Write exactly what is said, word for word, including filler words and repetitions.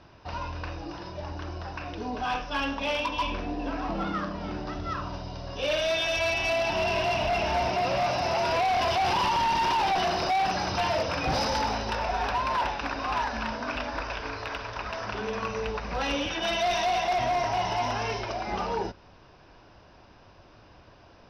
Tuhan sang genging.